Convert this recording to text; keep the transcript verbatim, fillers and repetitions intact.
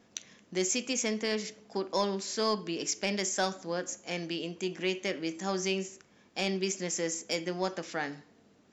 The city centre could also be expanded southwards and be integrated with housings and businesses at the waterfront.